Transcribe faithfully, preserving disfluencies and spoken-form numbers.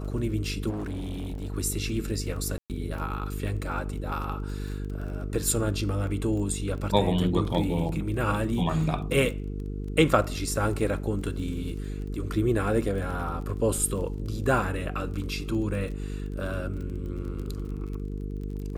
alcuni vincitori di queste cifre siano stati affiancati da uh, personaggi malavitosi appartenenti a gruppi criminali e, e infatti ci sta anche il racconto di, di un criminale che aveva proposto di dare al vincitore um,